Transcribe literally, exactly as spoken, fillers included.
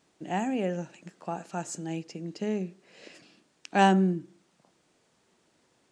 areas I think are quite fascinating too. Um,